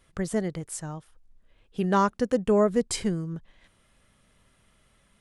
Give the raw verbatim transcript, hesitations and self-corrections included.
presented itself. He knocked at the door of the tomb.